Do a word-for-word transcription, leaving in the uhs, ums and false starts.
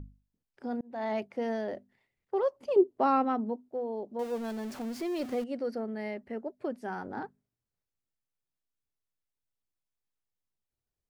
근데 그 프로틴 바만 먹고 먹으면은 점심이 되기도 전에 배고프지 않아?